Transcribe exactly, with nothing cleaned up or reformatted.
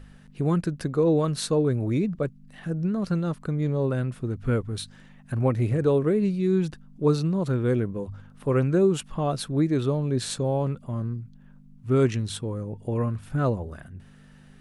He wanted to go on sowing wheat, but had not enough communal land for the purpose, and what he had already used was not available, for in those parts wheat is only sown on virgin soil or on fallow land.